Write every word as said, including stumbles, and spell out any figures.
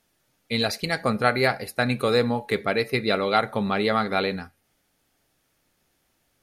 En la esquina contraria está Nicodemo que parece dialogar con María Magdalena.